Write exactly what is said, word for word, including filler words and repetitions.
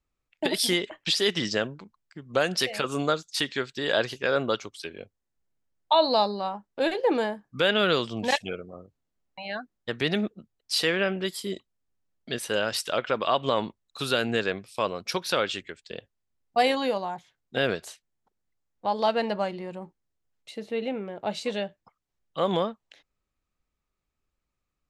Peki bir şey diyeceğim. Bu- Bence Ne? kadınlar çiğ köfteyi erkeklerden daha çok seviyor. Allah Allah. Öyle mi? Ben öyle olduğunu Ne düşünüyorum abi. ya? Ya benim çevremdeki mesela işte akraba, ablam, kuzenlerim falan çok sever çiğ köfteyi. Bayılıyorlar. Evet. Vallahi ben de bayılıyorum. Bir şey söyleyeyim mi? Aşırı. Ama